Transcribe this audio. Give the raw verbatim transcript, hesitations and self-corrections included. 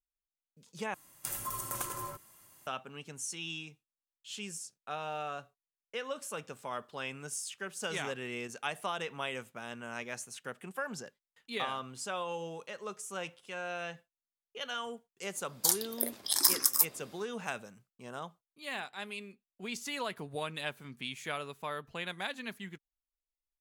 Yeah. Up and we can see she's uh it looks like the far plane. The script says yeah. that it is. I thought it might have been, and I guess the script confirms it. Yeah. Um so it looks like uh you know, it's a blue it's it's a blue heaven, you know? Yeah, I mean, we see like a one F M V shot of the far plane. Imagine if you could